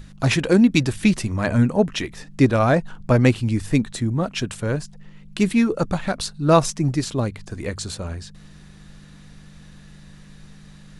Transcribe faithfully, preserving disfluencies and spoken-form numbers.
I should only be defeating my own object, did I, by making you think too much at first, give you a perhaps lasting dislike to the exercise.